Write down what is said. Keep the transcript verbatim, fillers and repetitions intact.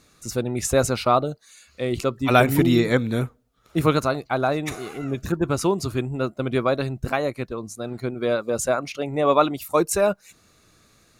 Das wäre nämlich sehr, sehr schade. Äh, ich glaub, die allein für die E M, ne? Ich wollte gerade sagen, allein eine dritte Person zu finden, damit wir weiterhin Dreierkette uns nennen können, wäre wär sehr anstrengend. Nee, aber Walle, mich freut sehr.